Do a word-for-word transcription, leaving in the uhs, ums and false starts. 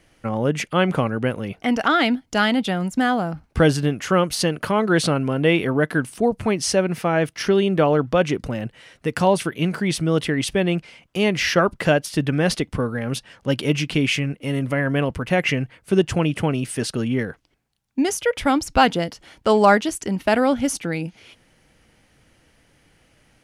Knowledge. I'm Connor Bentley. And I'm Dinah Jones-Mallow. President Trump sent Congress on Monday a record four point seven five trillion dollars budget plan that calls for increased military spending and sharp cuts to domestic programs like education and environmental protection for the twenty twenty fiscal year. Mister Trump's budget, the largest in federal history,